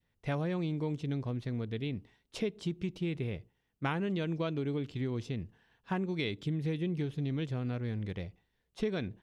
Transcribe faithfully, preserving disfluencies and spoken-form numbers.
대화형 인공지능 검색 모델인 챗지피티에 대해 많은 연구와 노력을 기울여오신 한국의 김세준 교수님을 전화로 연결해 최근